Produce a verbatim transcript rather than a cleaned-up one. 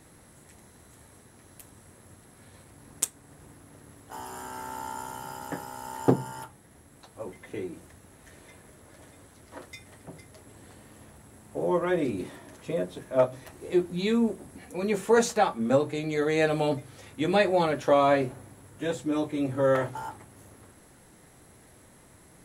Okay. Alrighty. Chance. Uh, if you when you first stop milking your animal, you might want to try just milking her